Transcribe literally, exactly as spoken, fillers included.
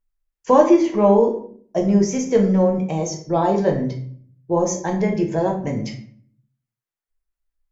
For this role, a new system known as Ryland was under development.